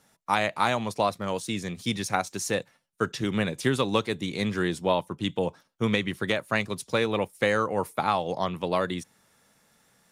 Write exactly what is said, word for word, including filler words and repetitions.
I, I almost lost my whole season. He just has to sit for two minutes. Here's a look at the injury as well for people who maybe forget. Frank, let's play a little fair or foul on Vilardi's.